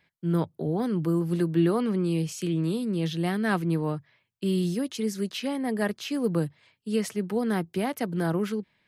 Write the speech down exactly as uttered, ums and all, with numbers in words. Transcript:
но он был влюблён в неё сильнее, нежели она в него, и её чрезвычайно огорчило бы, если бы он опять обнаружил